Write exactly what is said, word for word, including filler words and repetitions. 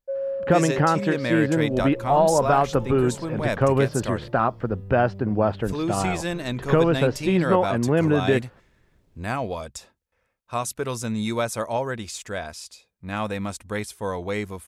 Coming concert season will be all about the boots, and Tecovas is your stop for the best in Western Flu style. Season and COVID nineteen are about to collide. Now what? Hospitals in the U S are already stressed. Now they must brace for a wave of